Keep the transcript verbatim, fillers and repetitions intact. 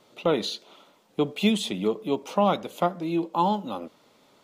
place. Your beauty, your, your pride, the fact that you aren't London.